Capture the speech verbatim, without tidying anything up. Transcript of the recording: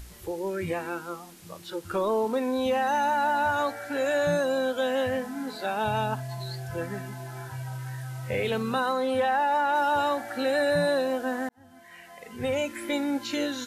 Voor jou, wat zal komen jouw kleuren, zachte streek. Helemaal jouw kleuren. En ik vind je